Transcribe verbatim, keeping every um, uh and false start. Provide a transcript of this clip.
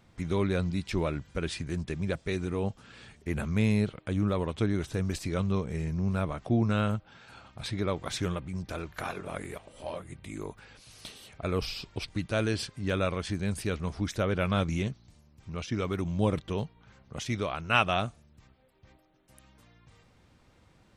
Pidó le han dicho al presidente, mira Pedro, en Amer hay un laboratorio que está investigando en una vacuna, así que la ocasión la pinta el calva. Y, oh, qué tío. A los hospitales y a las residencias no fuiste a ver a nadie, no has ido a ver un muerto, no has ido a nada.